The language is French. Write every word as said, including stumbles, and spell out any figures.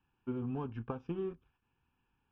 Euh, moi, du passé,